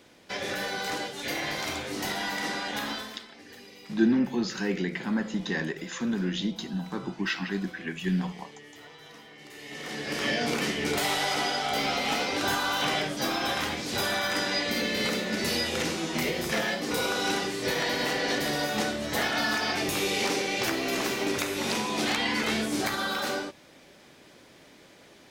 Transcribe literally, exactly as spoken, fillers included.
De nombreuses règles grammaticales et phonologiques n'ont pas beaucoup changé depuis le vieux norrois.